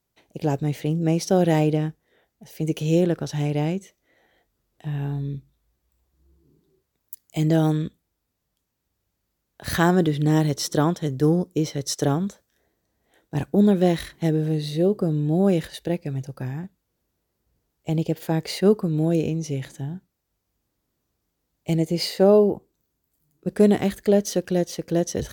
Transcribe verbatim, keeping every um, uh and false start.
Ik laat mijn vriend meestal rijden. Dat vind ik heerlijk als hij rijdt. Um, en dan gaan we dus naar het strand. Het doel is het strand. Maar onderweg hebben we zulke mooie gesprekken met elkaar. En ik heb vaak zulke mooie inzichten. En het is zo... We kunnen echt kletsen, kletsen, kletsen. Het